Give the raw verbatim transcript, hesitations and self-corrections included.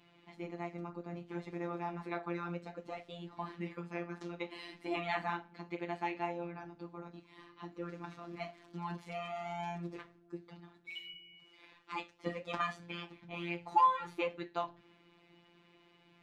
していただいて誠に恐縮でございますが、これはめちゃくちゃいい本でございますので、ぜひ皆さん買ってください。概要欄のところに貼っておりますので、もう全部グッドノーツ。はい、続きまして、えー、コンセプト。